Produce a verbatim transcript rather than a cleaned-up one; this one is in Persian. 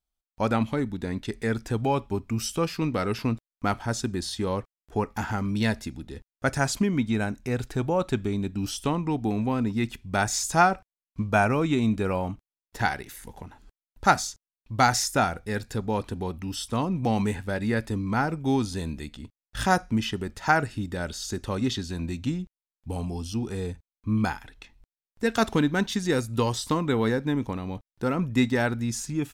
آدم‌هایی بودن که ارتباط با دوستاشون براشون مبحث بسیار پر اهمیتی بوده و تصمیم میگیرن ارتباط بین دوستان رو به عنوان یک بستر برای این درام تعریف بکنن. پس بستر ارتباط با دوستان با محوریت مرگ و زندگی ختم میشه به طرحی در ستایش زندگی با موضوع مرگ. دقت کنید، من چیزی از داستان روایت نمی کنم و دارم دگردیسی